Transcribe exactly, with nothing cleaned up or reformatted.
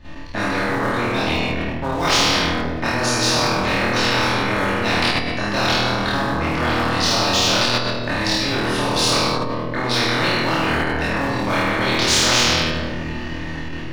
and their working mane or western, and as the song there was half a year in neck, and that uncommonly brown his eyes shut, and his beard full so, it was a great wonder, and only by great discretion.